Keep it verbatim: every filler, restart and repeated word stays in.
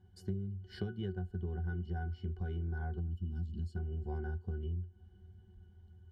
استین شد یه دفعه دور هم جمع شیم پای این مردا رو تو مجلسمون وا نکنین؟